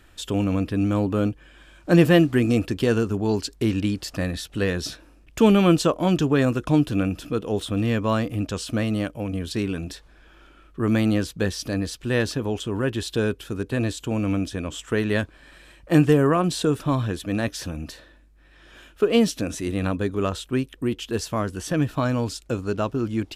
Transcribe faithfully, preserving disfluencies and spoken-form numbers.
tournament in Melbourne, an event bringing together the world's elite tennis players. Tournaments are underway on the continent, but also nearby in Tasmania or New Zealand. Romania's best tennis players have also registered for the tennis tournaments in Australia, and their run so far has been excellent. For instance, Irina Begu last week reached as far as the semi-finals of the W T